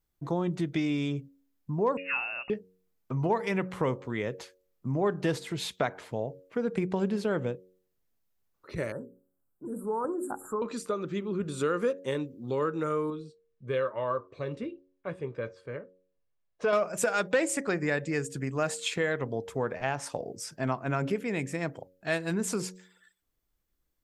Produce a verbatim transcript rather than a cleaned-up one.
going to be more, more inappropriate, more disrespectful for the people who deserve it. Okay. As long as it's focused on the people who deserve it, and Lord knows there are plenty, I think that's fair. So, so uh, basically the idea is to be less charitable toward assholes. And I'll, and I'll give you an example. And, and this is,